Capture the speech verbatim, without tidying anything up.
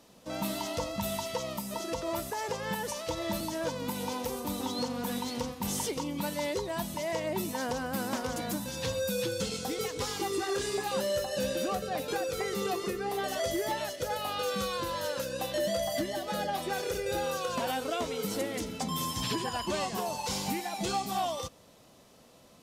Recordarás que el amor sí vale la pena. Y las manos arriba, ¿dónde está el piso? Primera la fiesta. Y las manos arriba. Para Romy, che. Se la juega. Y la plomo.